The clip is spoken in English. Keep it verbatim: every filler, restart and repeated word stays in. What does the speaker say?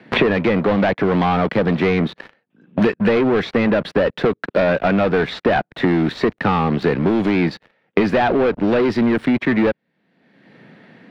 And again, going back to Romano, Kevin James, th they were stand-ups that took uh, another step to sitcoms and movies. Is that what lays in your future? Do you have